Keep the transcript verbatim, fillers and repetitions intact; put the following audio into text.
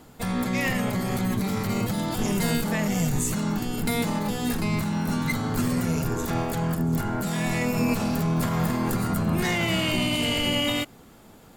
Again, in the fancy.